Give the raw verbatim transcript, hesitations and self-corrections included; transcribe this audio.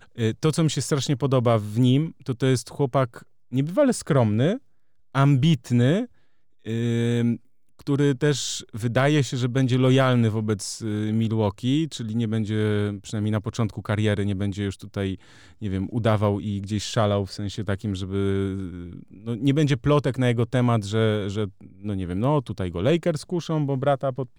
To, co mi się strasznie podoba w nim, to to jest chłopak niebywale skromny, ambitny, yy, który też wydaje się, że będzie lojalny wobec Milwaukee, czyli nie będzie, przynajmniej na początku kariery, nie będzie już tutaj, nie wiem, udawał i gdzieś szalał w sensie takim, żeby, no, nie będzie plotek na jego temat, że, że no nie wiem, no tutaj go Lakers kuszą, bo brata pod,